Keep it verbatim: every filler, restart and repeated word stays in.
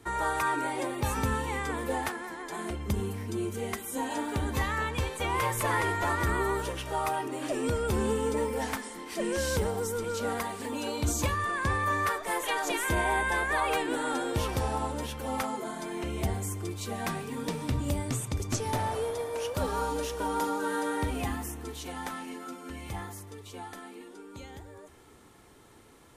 Память никуда от них не деться. Если по школьный иногда еще встречаем. Оказалось, это больно. Школа, школа, я скучаю. Я скучаю. Школа, школа, я скучаю. Я скучаю.